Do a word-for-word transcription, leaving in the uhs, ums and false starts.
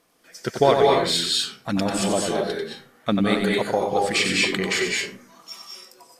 The quarries are now flooded and make a popular fishing location.